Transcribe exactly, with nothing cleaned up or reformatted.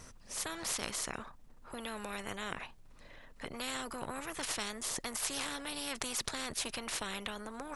Some say so, who know more than I. But now go over the fence and see how many of these plants you can find on the moor.